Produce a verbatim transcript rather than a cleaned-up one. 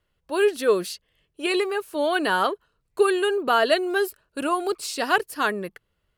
پُرجوش ییٚلہ مےٚ فون آو کُلنن بالن منٛز روومت شہر ژھانٛڈنہٕ۔